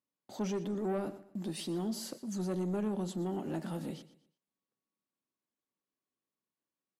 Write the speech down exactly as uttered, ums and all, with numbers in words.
Projet de loi de finances, vous allez malheureusement l'aggraver.